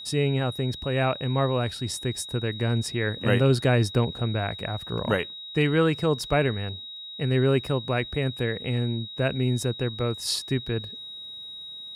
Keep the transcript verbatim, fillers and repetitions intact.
seeing how things play out, and Marvel actually sticks to their guns here, and right. those guys don't come back after all. Right. They really killed Spider-Man, and they really killed Black Panther, and that means that they're both stupid.